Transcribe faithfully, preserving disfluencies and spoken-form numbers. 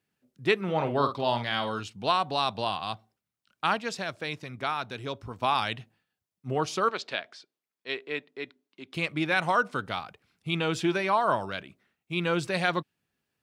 didn't want to work long hours, blah, blah, blah. I just have faith in God that he'll provide more service techs. It, it, it, it can't be that hard for God. He knows who they are already. He knows they have a